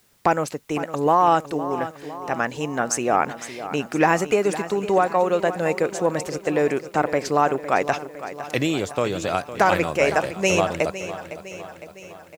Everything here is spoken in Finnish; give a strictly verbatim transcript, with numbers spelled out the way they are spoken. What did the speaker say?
panostettiin laatuun tämän hinnan sijaan, niin kyllähän se tietysti tuntuu aika oudolta, että no eikö Suomesta sitten löydy tarpeeksi laadukkaita niin, jos toi on se tarvikkeita. Niin, et,